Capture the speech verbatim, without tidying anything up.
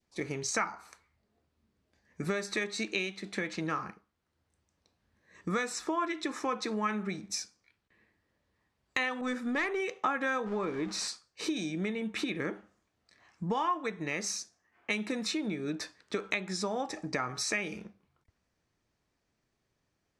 to himself. Verse thirty-eight to thirty-nine. Verse forty to forty-one reads, "And with many other words, he," meaning Peter, "bore witness and continued to exhort them, saying,